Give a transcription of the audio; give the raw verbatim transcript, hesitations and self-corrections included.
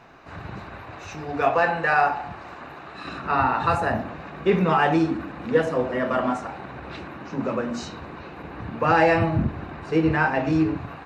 shugaban da Hassan ibn Ali ya sauka ya bar masa shugabanci bayan Sayyidina Ali